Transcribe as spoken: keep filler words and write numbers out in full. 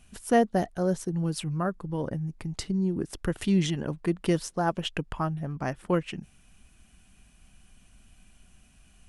said that Ellison was remarkable in the continuous profusion of good gifts lavished upon him by fortune.